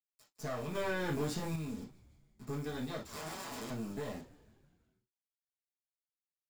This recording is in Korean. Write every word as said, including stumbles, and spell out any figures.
자, 오늘 모신 분들은요, 다 오셨는데,